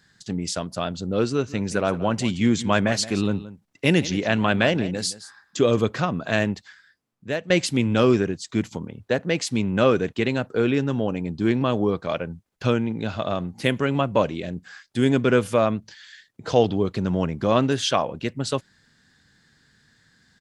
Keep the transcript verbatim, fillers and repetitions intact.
to me sometimes. And those are the things that I want to use my masculine energy and my manliness to overcome. And that makes me know that it's good for me. That makes me know that getting up early in the morning and doing my workout and toning, um, tempering my body and doing a bit of um, cold work in the morning, go in the shower, get myself